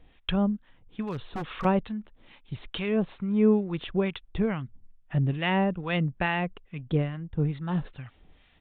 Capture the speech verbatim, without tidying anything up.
Tom, he was so frightened he scarce knew which way to turn, and the lad went back again to his master.